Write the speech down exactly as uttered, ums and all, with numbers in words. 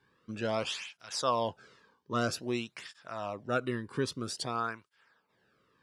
Josh, I saw last week, uh, right during Christmas time,